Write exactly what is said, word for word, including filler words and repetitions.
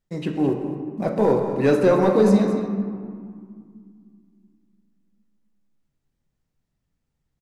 Assim, tipo, mas pô, podia ter alguma coisinha assim.